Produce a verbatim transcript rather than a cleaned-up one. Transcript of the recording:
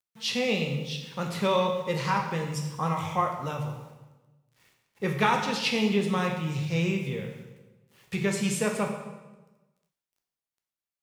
change until it happens on a heart level. If God just changes my behavior because he sets up